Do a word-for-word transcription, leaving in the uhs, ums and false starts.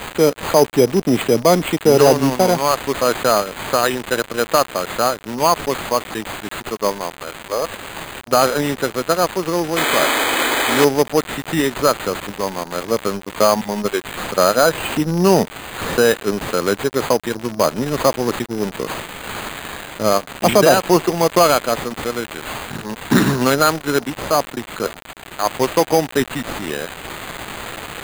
că s-au pierdut niște bani și că nu, reabilitarea... Nu, nu, nu a spus așa, s-a interpretat așa, nu a fost foarte explicită doamna Merkel, dar interpretarea a fost răuvoitoare. Eu vă pot citi exact ce a spus doamna Merkel, pentru că am înregistrarea și nu se înțelege că s-au pierdut bani, nici nu s-a folosit cuvântul. Uh, Ideea a fost următoarea, ca să înțelegeți. Noi ne-am grăbit să aplicăm. A fost o competiție